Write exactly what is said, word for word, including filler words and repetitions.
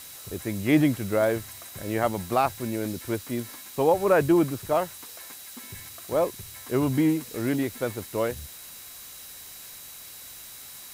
It's engaging to drive, and you have a blast when you're in the twisties. So what would I do with this car? Well, it would be a really expensive toy.